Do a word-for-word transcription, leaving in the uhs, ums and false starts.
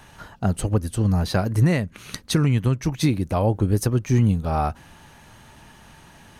아 촉바디 주나샤 디네 칠루니도 쭉지기 다오 그베 잡아 주니가